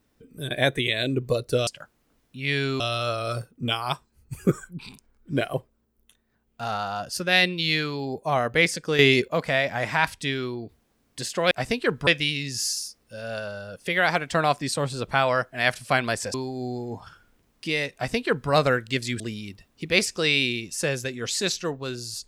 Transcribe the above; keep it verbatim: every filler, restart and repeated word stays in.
at the end, but uh, you uh nah no. Uh, so then you are basically okay. I have to destroy. I think you're these. Uh, figure out how to turn off these sources of power, and I have to find my sister. Ooh. Get. I think your brother gives you lead. He basically says that your sister was